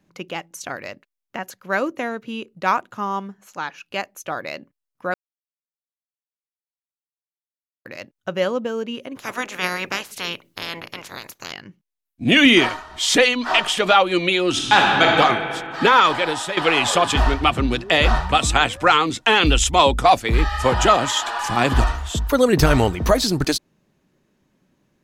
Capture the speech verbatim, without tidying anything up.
to get started. That's growtherapy.com slash get started. Grow Availability and coverage vary by state and insurance plan. New Year, same extra value meals at McDonald's. Now get a savory sausage McMuffin with egg, plus hash browns and a small coffee for just five dollars. For limited time only. Prices and participation.